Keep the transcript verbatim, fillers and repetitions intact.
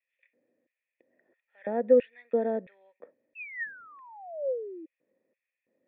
радужный городок.